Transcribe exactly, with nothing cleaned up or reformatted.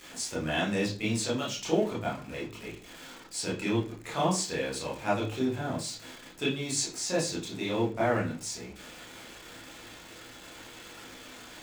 It's the man there's been so much talk about lately. Sir Gilbert Carstairs of Hathercleugh House, the new successor to the old baronetcy.